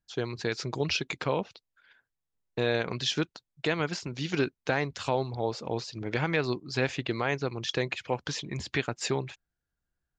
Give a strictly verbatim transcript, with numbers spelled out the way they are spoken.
So, wir haben uns ja jetzt ein Grundstück gekauft. Äh, und ich würde gerne mal wissen, wie würde dein Traumhaus aussehen? Weil wir haben ja so sehr viel gemeinsam und ich denke, ich brauche ein bisschen Inspiration.